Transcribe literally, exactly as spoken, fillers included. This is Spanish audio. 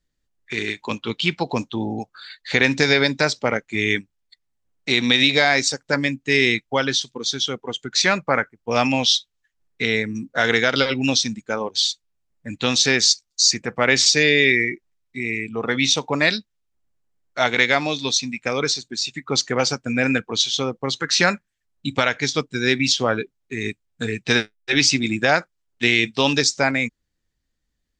eh, con tu equipo, con tu gerente de ventas para que eh, me diga exactamente cuál es su proceso de prospección para que podamos eh, agregarle algunos indicadores. Entonces, si te parece, eh, lo reviso con él, agregamos los indicadores específicos que vas a tener en el proceso de prospección y para que esto te dé visual, eh, eh, te dé visibilidad de dónde están en